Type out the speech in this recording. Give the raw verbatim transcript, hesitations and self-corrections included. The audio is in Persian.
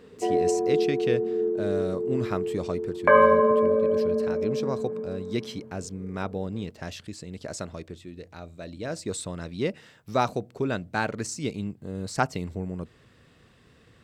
تی اس اچ که اون هم توی هایپرتیرویدی و هایپوتیرویدی دچار تغییر میشه و خب یکی از مبانی تشخیص اینه که اصلا هایپرتیرویدی اولیه است یا ثانویه و خب کلا بررسی این سطح این هورمون‌ها